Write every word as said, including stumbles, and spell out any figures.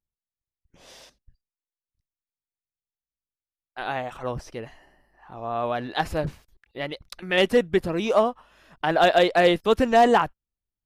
آه خلاص كده. هو هو للاسف يعني ماتت بطريقه. انا I, I, I thought انها اللي